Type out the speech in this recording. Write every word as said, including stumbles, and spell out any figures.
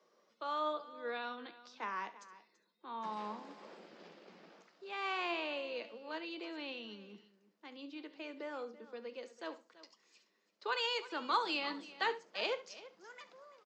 full-grown cat. Aww. Yay! What are you doing? I need you to pay the bills before they get soaked. twenty-eight simoleons? That's it?